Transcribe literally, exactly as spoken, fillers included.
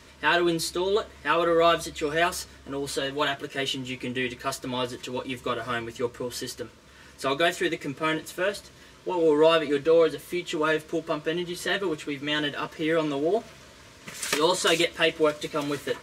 how to install it, how it arrives at your house, and also what applications you can do to customize it to what you've got at home with your pool system. So I'll go through the components first. What will arrive at your door is a Future Wave pool pump energy saver, which we've mounted up here on the wall. You also get paperwork to come with it.